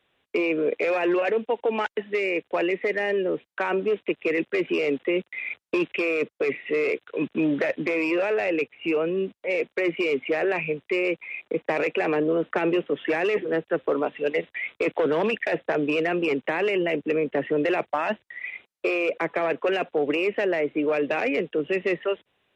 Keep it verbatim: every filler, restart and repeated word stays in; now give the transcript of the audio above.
eh, evaluar un poco más de cuáles eran los cambios que quiere el presidente y que pues eh, debido a la elección eh, presidencial la gente está reclamando unos cambios sociales, unas transformaciones económicas, también ambientales, la implementación de la paz, eh, acabar con la pobreza, la desigualdad, y entonces esos